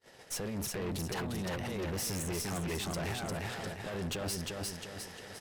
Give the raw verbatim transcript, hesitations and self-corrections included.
setting the stage and telling them, hey, this is the accommodations I have, that adjust, adjust, adjust, adjust.